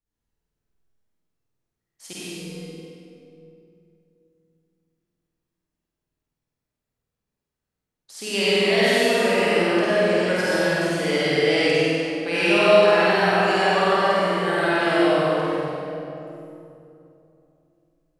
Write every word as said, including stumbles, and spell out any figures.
Sí, sí, en general sí, porque me gusta que el personaje ese de, de Ace, pero para mí la partida corta es que termina rápido Walter.